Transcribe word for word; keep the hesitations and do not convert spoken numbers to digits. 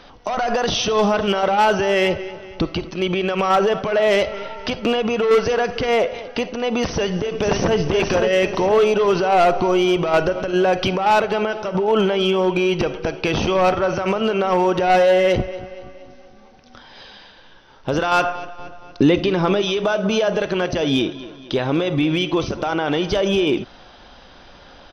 और अगर शोहर नाराज है तो कितनी भी नमाजें पढ़े, कितने भी रोजे रखे, कितने भी सजदे पे सजदे करे, कोई रोजा कोई इबादत अल्लाह की बारगाह में कबूल नहीं होगी जब तक कि शोहर रजामंद ना हो जाए। हजरात, लेकिन हमें ये बात भी याद रखना चाहिए कि हमें बीवी को सताना नहीं चाहिए।